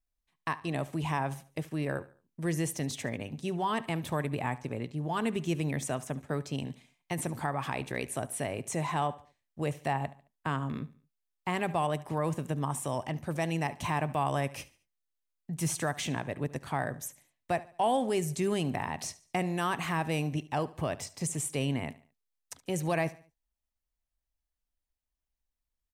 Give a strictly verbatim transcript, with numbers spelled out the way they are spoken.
uh, you know, if we have, if we are resistance training, you want mTOR to be activated. You want to be giving yourself some protein and some carbohydrates, let's say, to help with that um, anabolic growth of the muscle and preventing that catabolic destruction of it with the carbs. But always doing that and not having the output to sustain it is what I